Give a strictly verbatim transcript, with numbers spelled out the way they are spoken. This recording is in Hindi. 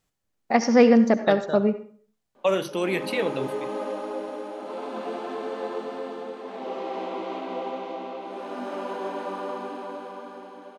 ऐसा सही कंसेप्ट है उसका अच्छा। भी। और स्टोरी अच्छी है मतलब उसकी?